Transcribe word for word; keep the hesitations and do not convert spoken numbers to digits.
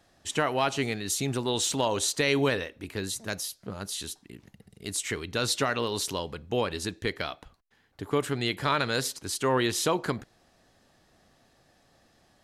Start watching and it seems a little slow, stay with it, because that's well, that's just, it's true. It does start a little slow, but boy, does it pick up. To quote from The Economist, the story is so compelling.